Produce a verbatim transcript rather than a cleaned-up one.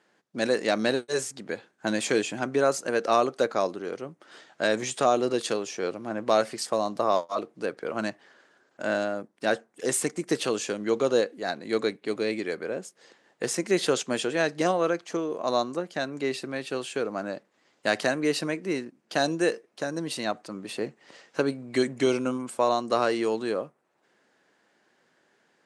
Mele, ya melez gibi. Hani şöyle düşün. Ha, biraz evet ağırlık da kaldırıyorum. Ee, vücut ağırlığı da çalışıyorum. Hani barfix falan daha ağırlıklı da yapıyorum. Hani e, ya esneklik de çalışıyorum. Yoga da yani yoga yogaya giriyor biraz. Esneklik de çalışmaya çalışıyorum. Yani genel olarak çoğu alanda kendimi geliştirmeye çalışıyorum. Hani ya kendimi geliştirmek değil, kendi kendim için yaptığım bir şey. Tabii gö- görünüm falan daha iyi oluyor.